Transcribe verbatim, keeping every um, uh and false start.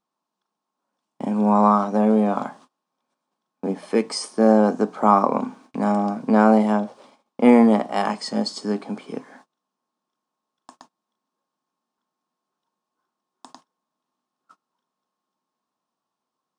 And voila, there we are. We fixed the, the problem. Now, now they have internet access to the computer.